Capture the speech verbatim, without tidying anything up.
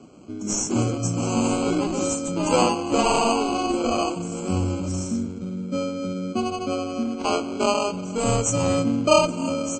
I'm not the same, but